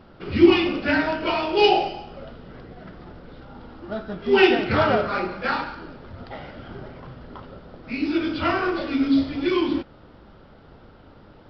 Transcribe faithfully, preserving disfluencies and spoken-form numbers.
You ain't bound by law. You ain't got it like that. These are the terms we used to use.